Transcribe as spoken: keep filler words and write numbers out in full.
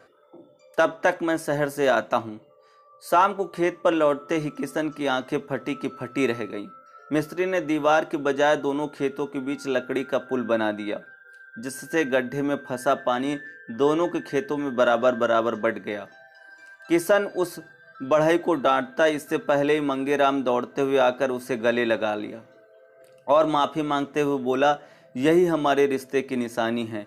तब तक मैं शहर से आता हूँ। शाम को खेत पर लौटते ही किशन की आंखें फटी की फटी रह गईं। मिस्त्री ने दीवार के बजाय दोनों खेतों के बीच लकड़ी का पुल बना दिया, जिससे गड्ढे में फंसा पानी दोनों के खेतों में बराबर बराबर बट गया। किशन उस बढ़ई को डांटता, इससे पहले ही मंगेराम दौड़ते हुए आकर उसे गले लगा लिया और माफ़ी मांगते हुए बोला, यही हमारे रिश्ते की निशानी है।